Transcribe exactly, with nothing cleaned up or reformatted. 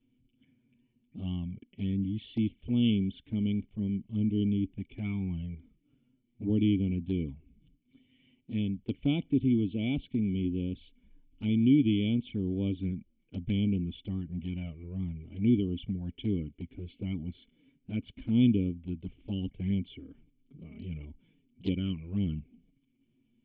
Um, and you see flames coming from underneath the cowling. What are you going to do? And the fact that he was asking me this, I knew the answer wasn't abandon the start and get out and run. I knew there was more to it, because that was that's kind of the default answer, uh, you know, get out and run.